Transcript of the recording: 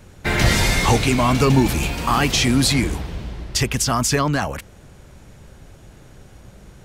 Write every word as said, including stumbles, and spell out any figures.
Pokemon the Movie, I Choose You. Tickets on sale now at